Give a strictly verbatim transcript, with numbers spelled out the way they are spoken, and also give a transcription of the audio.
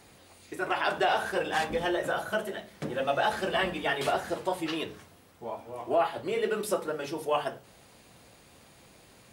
اذا راح ابدا اخر الانجل. هلا اذا اخرت الانجل، لما باخر الانجل يعني باخر طفي مين؟ واحد. واحد. مين اللي بنبسط لما يشوف واحد؟